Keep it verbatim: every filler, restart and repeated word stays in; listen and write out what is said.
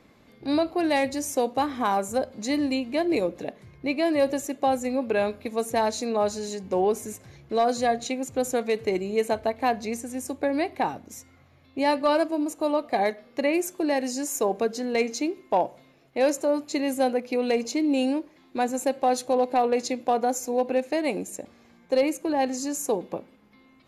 Uma colher de sopa rasa de liga neutra. Liga neutra é esse pozinho branco que você acha em lojas de doces, lojas de artigos para sorveterias, atacadistas e supermercados. E agora vamos colocar três colheres de sopa de leite em pó. Eu estou utilizando aqui o leite ninho, mas você pode colocar o leite em pó da sua preferência. três colheres de sopa.